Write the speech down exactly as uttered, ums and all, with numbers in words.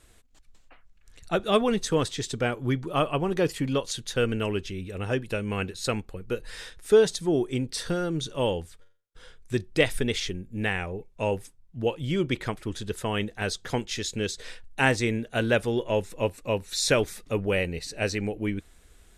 I, I wanted to ask just about, we. I, I want to go through lots of terminology, and I hope you don't mind at some point. But first of all, in terms of the definition now of what you would be comfortable to define as consciousness, as in a level of, of, of self-awareness, as in what we would